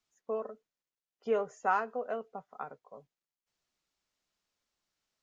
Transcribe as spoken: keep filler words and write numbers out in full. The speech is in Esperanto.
for, kiel sago el pafarko.